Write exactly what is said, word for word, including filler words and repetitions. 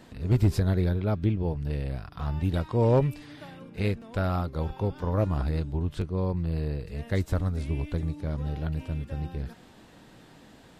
Betitzen ari garela Bilbo e, handirako, eta gaurko programa e, burutzeko e, Ekaitz Hernandez dugu teknika e, lanetan eta nik